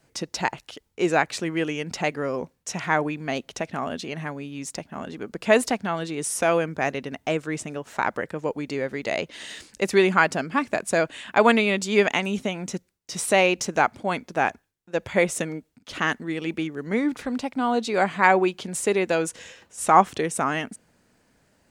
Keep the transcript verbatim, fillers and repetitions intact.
to tech is actually really integral to how we make technology and how we use technology. But because technology is so embedded in every single fabric of what we do every day, it's really hard to unpack that. So I wonder, you know, do you have anything to, to say to that point that the person can't really be removed from technology, or how we consider those softer science?